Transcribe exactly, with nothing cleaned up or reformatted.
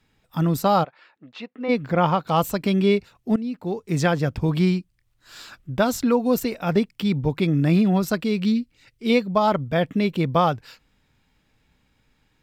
अनुसार जितने ग्राहक आ सकेंगे उन्हीं को इजाजत होगी। दस लोगों से अधिक की बुकिंग नहीं हो सकेगी। एक बार बैठने के बाद